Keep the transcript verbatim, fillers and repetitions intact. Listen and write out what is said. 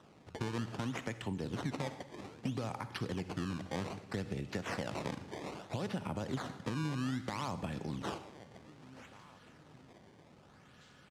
hören von Spektrum der Wissenschaft über aktuelle Themen aus der Welt der Forschung. Heute aber ist Benjamin Bahr bei uns.